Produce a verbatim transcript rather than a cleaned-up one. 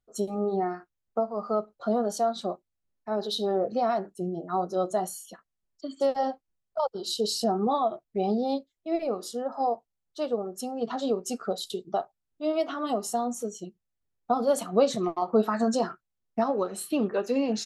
经历啊，包括和朋友的相处，还有就是恋爱的经历，然后我就在想，这些到底是什么原因？因为有时候这种经历它是有迹可循的，因为他们有相似性。然后我就在想，为什么会发生这样？然后我的性格究竟是